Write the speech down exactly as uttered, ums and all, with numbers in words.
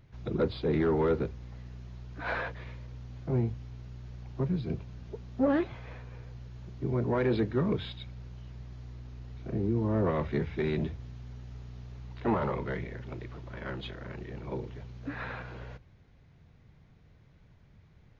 But let's say you're worth it. Honey, what is it? What? You went white as a ghost. Say, you are off your feed. Come on over here. Let me put my arms around you and hold you.